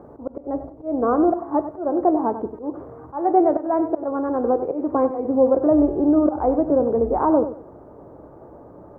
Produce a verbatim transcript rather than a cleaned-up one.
ವಿಕೆಟ್ನಷ್ಟಕ್ಕೆ ನಾನ್ನೂರ ಹತ್ತು ರನ್ ಕಲೆ ಹಾಕಿತ್ತು. ಅಲ್ಲದೆ ನೆದರ್ಲ್ಯಾಂಡ್ಸ್ ತಂಡವನ್ನು ನಲವತ್ತೈದು ಪಾಯಿಂಟ್ ಐದು ಓವರ್ಗಳಲ್ಲಿ ಇನ್ನೂರ ಐವತ್ತು ರನ್ಗಳಿಗೆ ಆಲೌಟ್.